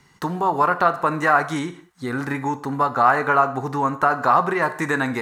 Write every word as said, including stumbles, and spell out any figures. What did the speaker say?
ತುಂಬ ಒರಟಾದ ಪಂದ್ಯ ಆಗಿ ಎಲ್ರಿಗೂ ತುಂಬ ಗಾಯಗಳಾಗಬಹುದು ಅಂತ ಗಾಬರಿ ಆಗ್ತಿದೆ ನನಗೆ.